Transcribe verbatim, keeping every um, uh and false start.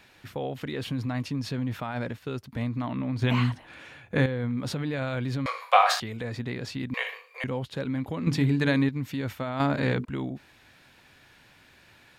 for, fordi jeg synes nitten syvoghalvfems er det fedeste bandnavn nogensinde. Ja, øhm, og så vil jeg ligesom bare stjæle deres idé og sige et nyt årstal. Men grunden til hele det der nitten fireogfyrre øh, blev